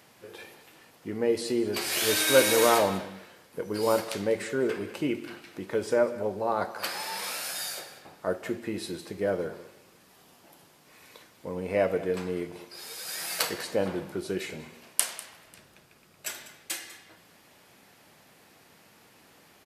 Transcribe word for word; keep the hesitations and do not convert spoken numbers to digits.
You may see that we're sliding around that we want to make sure that we keep, because that will lock our two pieces together when we have it in the extended position.